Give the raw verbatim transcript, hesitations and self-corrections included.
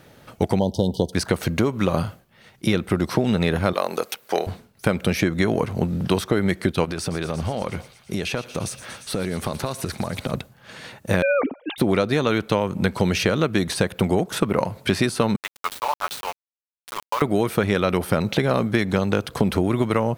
Och om man tänker att vi ska fördubbla elproduktionen i det här landet på femton till tjugo år, och då ska ju mycket av det som vi redan har ersättas, så är det ju en fantastisk marknad. Eh, stora delar av den kommersiella byggsektorn går också bra. Precis som det går för hela det offentliga byggandet, kontor går bra,